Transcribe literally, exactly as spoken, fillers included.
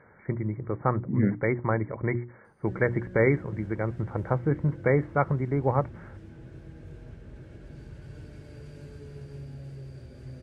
Ich finde die nicht interessant. Und mhm. Space meine ich auch nicht so Classic Space und diese ganzen fantastischen Space-Sachen, die Lego hat.